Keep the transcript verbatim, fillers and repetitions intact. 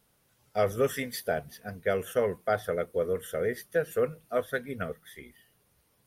Els dos instants en què el Sol passa l'equador celeste són els equinoccis.